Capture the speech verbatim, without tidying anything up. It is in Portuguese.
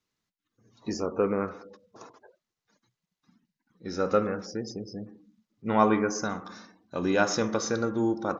Exatamente. Exatamente, sim, sim, sim. Não há ligação. Ali há sempre a cena do, pá,